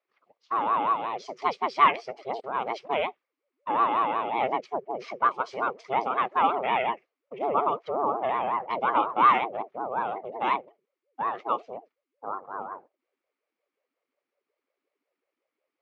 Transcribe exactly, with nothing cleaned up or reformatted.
C'est très spécial, c'est très joueur d'esprit. Les trucs où je suis pas forcément très en accord. J'ai vraiment tout. Je m'en fous.